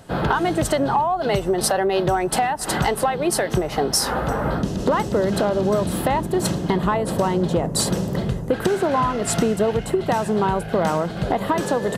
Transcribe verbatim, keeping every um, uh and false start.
I'm interested in all the measurements that are made during test and flight research missions. Blackbirds are the world's fastest and highest flying jets. They cruise along at speeds over two thousand miles per hour at heights over